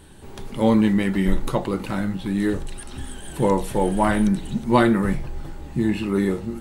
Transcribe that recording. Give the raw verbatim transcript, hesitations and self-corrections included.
Only maybe a couple of times a year for, for wine winery. Usually